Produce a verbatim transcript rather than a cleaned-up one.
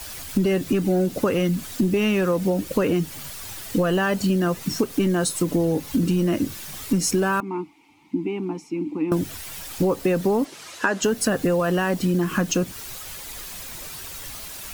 nder ibonko'en be yorobonko'en wala diina fuɗɗi nastugo diina islama be masinko'en, woɓɓe bo ha jotta ɓe wala diina ha jotta.